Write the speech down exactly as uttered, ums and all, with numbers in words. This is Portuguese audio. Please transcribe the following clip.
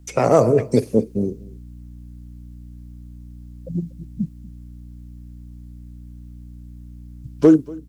sabe? Pois,